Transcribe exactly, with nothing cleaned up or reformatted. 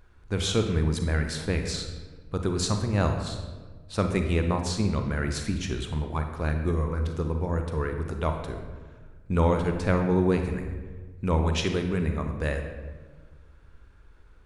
There certainly was Mary's face, but there was something else, something he had not seen on Mary's features when the white-clad girl entered the laboratory with the doctor, nor at her terrible awakening, nor when she lay grinning on the bed.